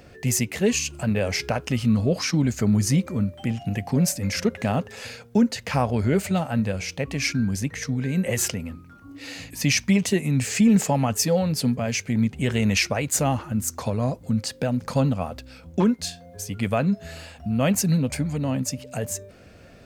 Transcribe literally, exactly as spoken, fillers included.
die sie Krisch an der Staatlichen Hochschule für Musik und Bildende Kunst in Stuttgart und Caro Höfler an der Städtischen Musikschule in Esslingen. Sie spielte in vielen Formationen, zum Beispiel mit Irene Schweizer, Hans Koller und Bernd Conrad. Und sie gewann neunzehnhundertfünfundneunzig als